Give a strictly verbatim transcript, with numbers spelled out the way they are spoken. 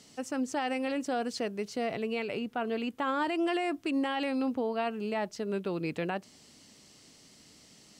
സംസാരങ്ങളിൽ sir ശ്രദ്ധിച്ച് അല്ലെങ്കിൽ ഈ പറഞ്ഞ പോലെ ഈ താരങ്ങളെ പിന്നാലെ ഒന്നും പോകാറില്ല അച്ഛന് തോന്നിയിട്ടുണ്ട്?